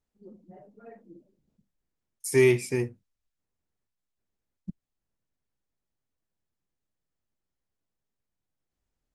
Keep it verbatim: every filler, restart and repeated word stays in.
Sei, sei.